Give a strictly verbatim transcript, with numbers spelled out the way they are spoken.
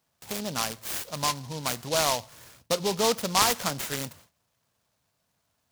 Canaanites among whom I dwell, but will go to my country